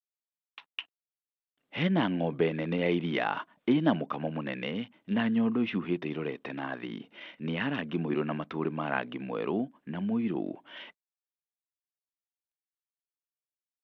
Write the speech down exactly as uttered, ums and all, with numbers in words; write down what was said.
Hena ng'ombe nene ya iria ina mukamo munene na nyondo icuhite irorete nathi. Ni ya rangi muiru na maturi ma rangi mweru na muiru.